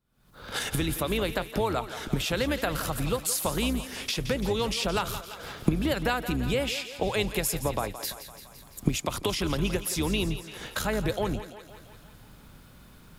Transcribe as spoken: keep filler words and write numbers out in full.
ולפעמים הייתה פולה משלמת על חבילות ספרים שבן גוריון שלח, מבלי לדעת אם יש או אין כסף בבית. משפחתו של מנהיג הציונים חיה בעוני.